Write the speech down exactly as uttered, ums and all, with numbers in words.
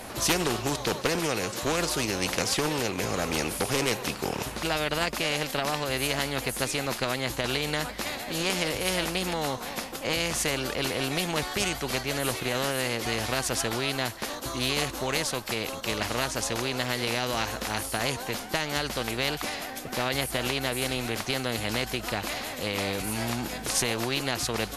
siendo un justo premio al esfuerzo y dedicación en el mejoramiento genético. La verdad que es el trabajo de diez años que está haciendo Cabañas Carlina y es, es el mismo... Es el, el, el mismo espíritu que tienen los criadores de, de razas cebuinas y es por eso que, que las razas cebuinas han llegado a, hasta este tan alto nivel. Cabañas Carlina viene invirtiendo en genética eh, cebuina, sobre